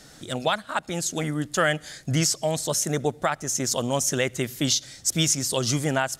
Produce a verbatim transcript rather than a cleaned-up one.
And what happens when you return these unsustainable practices on non-selective fish species or juvenile species?